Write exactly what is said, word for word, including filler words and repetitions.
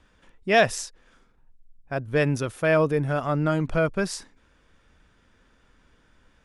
Yes. Had Venza failed in her unknown purpose?